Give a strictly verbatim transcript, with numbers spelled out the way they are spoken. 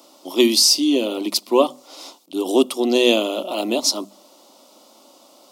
ont réussi euh, l'exploit de retourner euh, à la mer. C'est un